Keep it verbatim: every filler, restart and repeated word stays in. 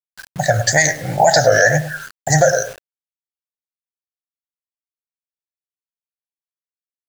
مثلا تفي واتدو يعني